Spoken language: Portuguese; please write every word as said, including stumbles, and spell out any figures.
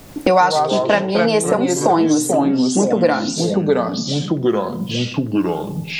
Eu acho, eu acho que, para mim, esse é um sonho, assim, sonho assim, muito grande. Muito grande. Muito grande. Muito grande.